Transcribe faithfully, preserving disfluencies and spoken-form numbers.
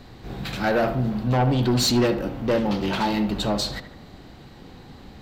I don't, normally don't see that them on the high-end guitars.